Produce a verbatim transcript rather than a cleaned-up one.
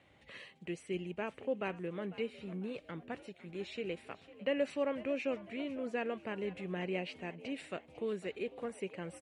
de célibat probablement définie en particulier chez les femmes. Dans le forum d'aujourd'hui, nous allons parler du mariage tardif, causes et conséquences.